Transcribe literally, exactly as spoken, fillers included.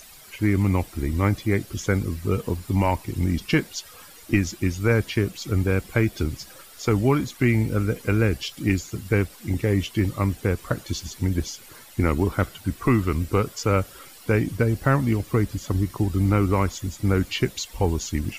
actually a monopoly. ninety-eight percent of the of the market in these chips is is their chips and their patents. So what it's being alle alleged is that they've engaged in unfair practices. I mean, this, you know, will have to be proven, but uh, they they apparently operated something called a no license, no chips policy, which